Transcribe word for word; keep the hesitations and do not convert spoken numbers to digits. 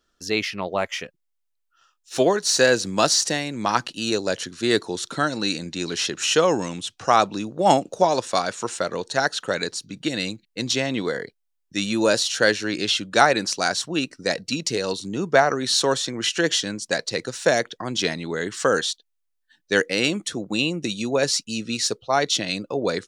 election. Ford says Mustang Mach-E electric vehicles currently in dealership showrooms probably won't qualify for federal tax credits beginning in January. The U S Treasury issued guidance last week that details new battery sourcing restrictions that take effect on January first. They're aimed to wean the U S E V supply chain away